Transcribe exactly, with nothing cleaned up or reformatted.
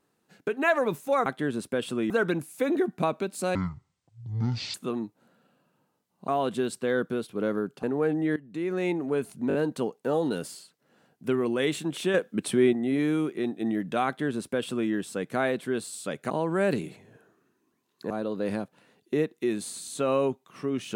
But never before, doctors especially, there have been finger puppets. I miss them. Psychologist, therapist, whatever. And when you're dealing with mental illness, the relationship between you and, and your doctors, especially your psychiatrists, psych already, the title they have, it is so crucial.